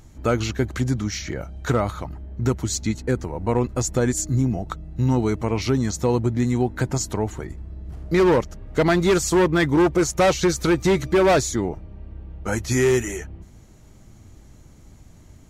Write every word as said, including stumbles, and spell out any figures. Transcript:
так же, как предыдущая, крахом. Допустить этого барон Астарец не мог. Новое поражение стало бы для него катастрофой. «Милорд, командир сводной группы, старший стратег Пеласио!» «Потери!»